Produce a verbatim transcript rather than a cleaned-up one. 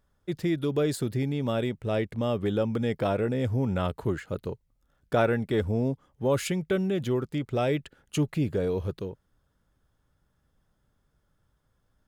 થી દુબઈ સુધીની મારી ફ્લાઇટમાં વિલંબને કારણે હું નાખુશ હતો કારણ કે હું વોશિંગ્ટનને જોડતી ફ્લાઇટ ચૂકી ગયો હતો.